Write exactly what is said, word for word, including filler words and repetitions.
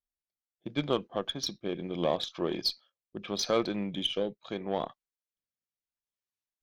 He did not participate in the last race, which was held in Dijon-Prenois.